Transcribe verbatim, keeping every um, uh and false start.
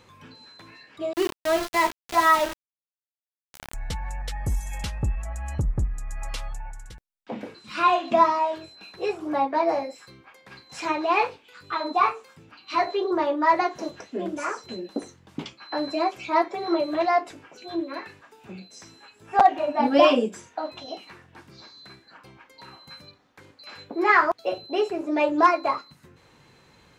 Please join us, guys. Hi guys, this is my mother's channel. I'm just helping my mother to clean up. I'm just helping my mother to clean up. So there's a Wait. Okay. Now this is my mother.